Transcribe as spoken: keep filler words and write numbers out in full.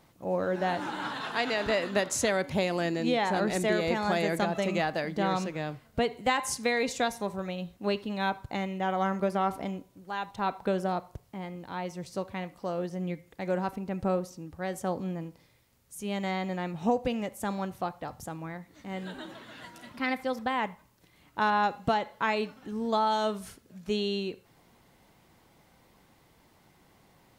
or that... I know that, that Sarah Palin and yeah, some N B A Palin player got together dumb. years ago. But that's very stressful for me, waking up and that alarm goes off and laptop goes up and eyes are still kind of closed, and you're, I go to Huffington Post and Perez Hilton and C N N, and I'm hoping that someone fucked up somewhere, and it kind of feels bad. Uh, but I love the